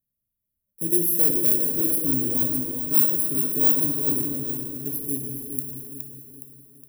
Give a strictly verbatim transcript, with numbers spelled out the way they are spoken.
It is said that Richmond was lavishly brought in for the Steelers.